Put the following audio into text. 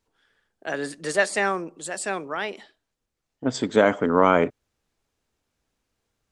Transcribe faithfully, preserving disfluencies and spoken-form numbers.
Uh, does, does that sound, does that sound right? That's exactly right.